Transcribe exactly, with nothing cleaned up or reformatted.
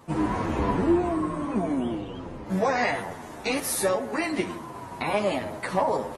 Wow, it's so windy and cold.